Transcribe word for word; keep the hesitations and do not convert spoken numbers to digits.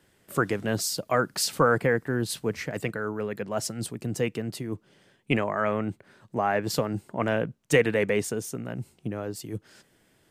forgiveness arcs for our characters, which I think are really good lessons we can take into, you know, our own lives on, on a day-to-day basis. And then, you know, as you